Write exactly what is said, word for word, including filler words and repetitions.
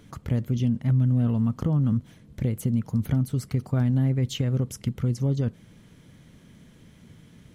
predvođen Emmanuelom Macronom, predsjednikom Francuske koja je najveći evropski proizvođač